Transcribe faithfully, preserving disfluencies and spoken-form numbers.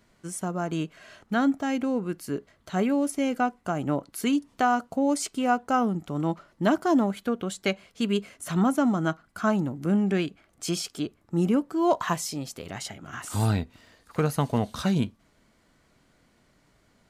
携わり、軟体動物多様性学会のツイッター公式アカウントの中の人として日々さまざまな会の分類、知識、魅力を発信していらっしゃいます。はい、福田さん、この会